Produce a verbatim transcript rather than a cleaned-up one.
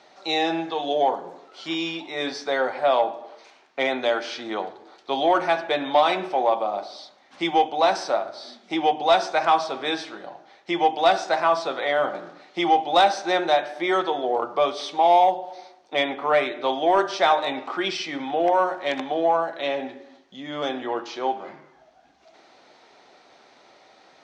in the Lord. He is their help and their shield. The Lord hath been mindful of us. He will bless us. He will bless the house of Israel. He will bless the house of Aaron. He will bless them that fear the Lord, both small and great. The Lord shall increase you more and more, and you and your children.